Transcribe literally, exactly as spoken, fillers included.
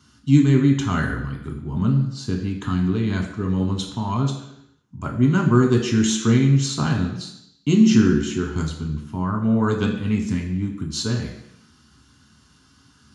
"You may retire, my good woman," said he kindly, after a moment's pause, "but remember that your strange silence injures your husband far more than anything you could say."